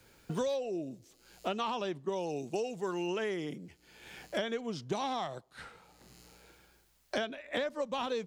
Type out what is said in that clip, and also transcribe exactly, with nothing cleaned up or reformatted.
grove, an olive grove overlaying, and it was dark. And everybody